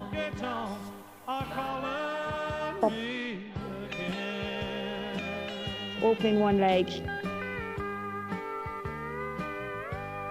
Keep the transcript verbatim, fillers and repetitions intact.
Opening one leg.